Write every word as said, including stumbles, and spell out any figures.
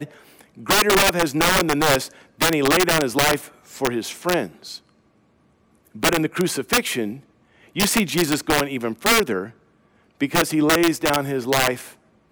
greater love has no one than this, then he laid down his life for his friends. But in the crucifixion, you see Jesus going even further because he lays down his life